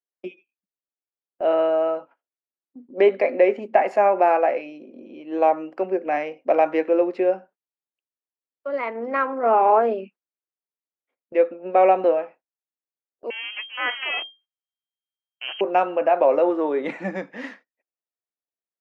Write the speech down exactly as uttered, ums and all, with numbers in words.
Ờ, bên cạnh đấy thì tại sao bà lại làm công việc này? Bà làm việc được lâu chưa? Tôi làm năm rồi. Được bao năm rồi? Ừm. một năm mà đã bỏ lâu rồi.